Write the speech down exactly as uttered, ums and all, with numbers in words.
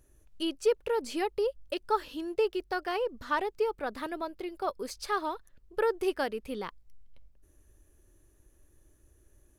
ଇଜିପ୍ଟର ଝିଅଟି ଏକ ହିନ୍ଦୀ ଗୀତ ଗାଇ ଭାରତୀୟ ପ୍ରଧାନମନ୍ତ୍ରୀଙ୍କ ଉତ୍ସାହ ବୃଦ୍ଧି କରିଥିଲା।